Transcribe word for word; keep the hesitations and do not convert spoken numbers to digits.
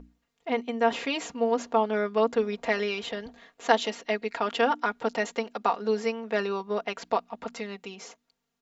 And industries most vulnerable to retaliation, such as agriculture, are protesting about losing valuable export opportunities.